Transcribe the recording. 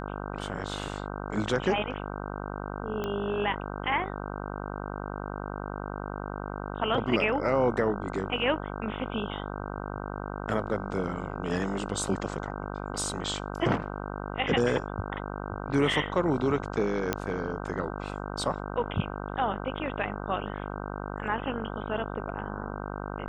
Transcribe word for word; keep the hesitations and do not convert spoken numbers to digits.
مش عارف. مش الجاكيت. عارف؟ لا. خلاص طب لا، اجاوب. اه جاوبي جاوبي. اجاوب مفاتيح. انا بجد يعني مش بستلطفك عامة، بس ماشي. آه، دوري افكر ودورك ت... ت... تجاوبي صح. اوكي. اه تيك يور تايم خالص. انا عارفه ان الخساره بتبقى